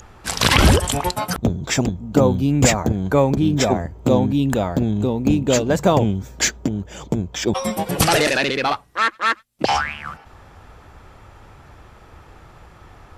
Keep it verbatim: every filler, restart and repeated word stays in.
Go Gengar, go Gengar, go Gengar, go Gengar, let's go.